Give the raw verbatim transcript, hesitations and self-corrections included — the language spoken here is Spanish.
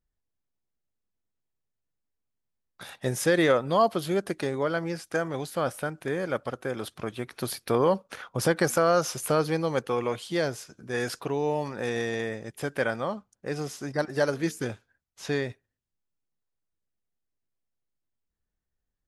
En serio, no, pues fíjate que igual a mí este tema me gusta bastante, ¿eh? La parte de los proyectos y todo. O sea que estabas, estabas viendo metodologías de Scrum, eh, etcétera, ¿no? Esas ya, ya las viste. Sí.